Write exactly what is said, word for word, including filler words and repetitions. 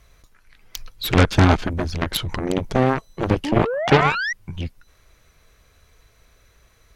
Cela tient à la faiblesse de l'action communautaire avec le thème du